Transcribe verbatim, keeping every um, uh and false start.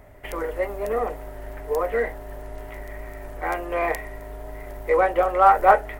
sort of thing, you know, water. And uh, he went on like that